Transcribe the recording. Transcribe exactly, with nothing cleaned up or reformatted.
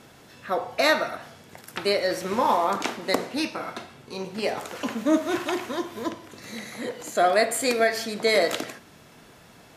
However, there is more than paper in here. So let's see what she did.